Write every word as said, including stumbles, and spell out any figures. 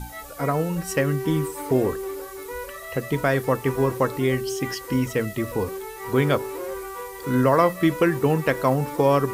around seventy-four, thirty-five, forty-four, forty-eight, sixty, seventy-four, going up. Lot of people don't account for